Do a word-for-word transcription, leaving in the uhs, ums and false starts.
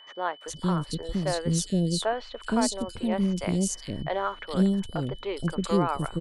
life was passed in the service first of Cardinal D'Este and afterward of the Duke of Ferrara.